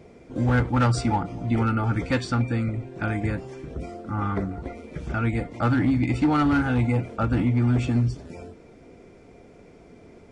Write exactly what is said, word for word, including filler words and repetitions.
What, what else do you want? Do you want to know how to catch something? How to get, um, how to get other ev- if you want to learn how to get other evolutions,